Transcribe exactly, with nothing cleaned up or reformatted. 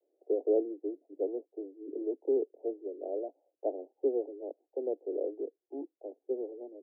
est réalisé sous anesthésie locale régionale par un chirurgien stomatologue ou un chirurgien